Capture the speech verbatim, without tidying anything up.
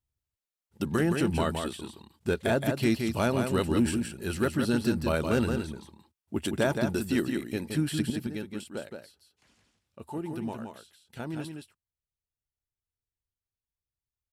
The branch of Marxism that advocates violent revolution is represented by Leninism, which adapted the theory in two significant respects. According to Marx, communist